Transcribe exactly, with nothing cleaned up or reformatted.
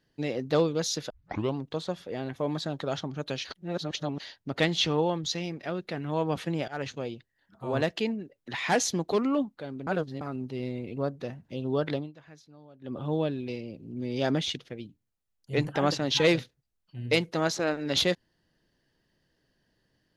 الدوري بس في أدوار منتصف يعني، فهو مثلا كده عشر ماتشات عشرين ما كانش هو مساهم قوي، كان هو رافينيا اعلى شويه، اه ولكن الحسم كله كان بالنسبه عند الواد ده، الواد لامين ده، حاسس ان هو اللي هو اللي يمشي الفريق. يعني انت انت عندك مثلا حق. شايف مم. انت مثلا شايف